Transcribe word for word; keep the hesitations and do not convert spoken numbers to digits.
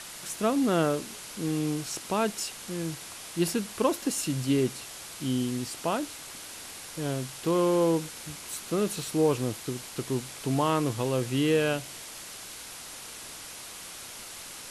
Странно м, спать, э, если просто сидеть и не спать, э, то становится сложно, такой туман в голове.